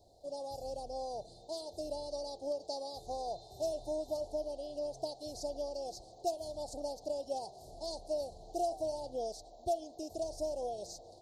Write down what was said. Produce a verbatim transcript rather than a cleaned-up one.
Una barrera no, ha tirado la puerta abajo. El fútbol femenino está aquí, señores. Tenemos una estrella. Hace trece años, veintitrés héroes.